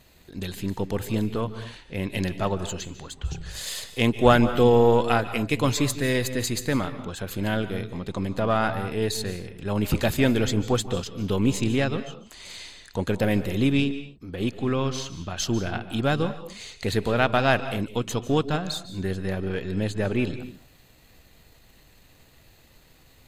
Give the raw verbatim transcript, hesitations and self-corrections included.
del cinco por ciento en, en el pago de esos impuestos. En cuanto a en qué consiste este sistema, pues al final, eh, como te comentaba, eh, es eh, la unificación de los impuestos domiciliados, concretamente el I B I, vehículos, basura y vado, que se podrá pagar en ocho cuotas desde el mes de abril